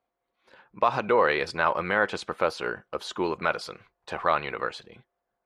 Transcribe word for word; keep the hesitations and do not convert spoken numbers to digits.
Bahadori is now Emeritus Professor of School of Medicine, Tehran University.